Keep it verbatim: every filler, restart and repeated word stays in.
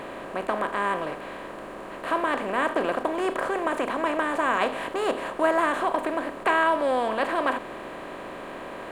ไม่ต้องมาอ้างเลยถ้ามาถึงหน้าตึกแล้วก็ต้องรีบขึ้นมาสิทำไมมาสายนี่เวลาเข้าออฟฟิศมาคือเก้าโมงแล้วเธอมา